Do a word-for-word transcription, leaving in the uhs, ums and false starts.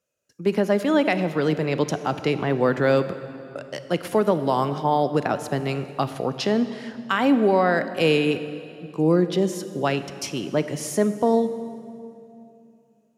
Because I feel like I have really been able to update my wardrobe, uh, like, for the long haul without spending a fortune. I wore a gorgeous white tee, like a simple